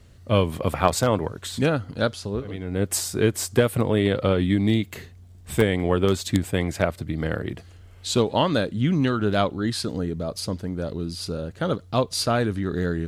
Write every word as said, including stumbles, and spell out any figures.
of of how sound works. Yeah, absolutely. I mean, and it's it's definitely a unique thing where those two things have to be married. So on that, you nerded out recently about something that was uh, kind of outside of your area